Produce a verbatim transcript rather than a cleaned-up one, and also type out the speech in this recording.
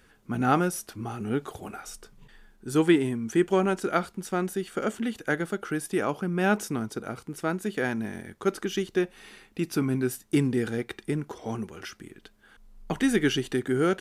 Mein Name ist Manuel Kronast. So wie im Februar neunzehnhundertachtundzwanzig veröffentlicht Agatha Christie auch im März neunzehnhundertachtundzwanzig eine Kurzgeschichte, die zumindest indirekt in Cornwall spielt. Auch diese Geschichte gehört